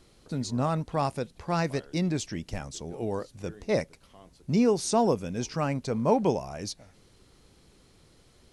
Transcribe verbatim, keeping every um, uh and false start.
Boston's nonprofit Private Industry Council, or the P I C, Neil Sullivan is trying to mobilize